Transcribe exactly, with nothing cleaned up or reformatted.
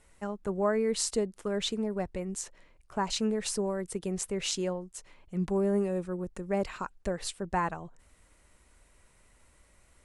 The warriors stood flourishing their weapons, clashing their swords against their shields, and boiling over with the red-hot thirst for battle.